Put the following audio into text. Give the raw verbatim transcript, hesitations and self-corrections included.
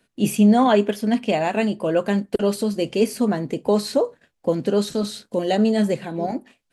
Y si no, hay personas que agarran y colocan trozos de queso mantecoso con trozos, con láminas de jamón